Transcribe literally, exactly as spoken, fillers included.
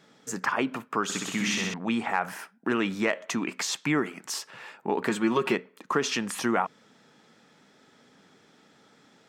It's a type of persecution we have really yet to experience. Well, because we look at Christians throughout